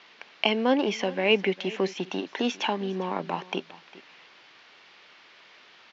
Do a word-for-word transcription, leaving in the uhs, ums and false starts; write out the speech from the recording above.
Amman is a very beautiful city please tell me more about it